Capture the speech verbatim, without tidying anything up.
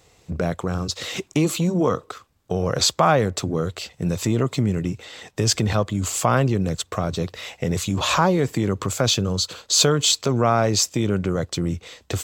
backgrounds. If you work or aspire to work in the theater community, this can help you find your next project. And if you hire theater professionals, search the Rise Theater Directory to